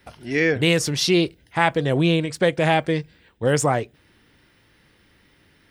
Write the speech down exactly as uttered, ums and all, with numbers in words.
Yeah. And then some shit happened that we ain't expect to happen, where it's like,